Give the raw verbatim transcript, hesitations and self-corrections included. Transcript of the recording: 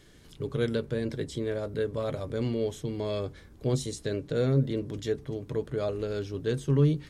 lucrările pe întreținerea de bară. Avem o sumă consistentă din bugetul propriu al județului